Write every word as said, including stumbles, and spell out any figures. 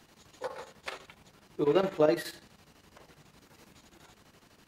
We will then place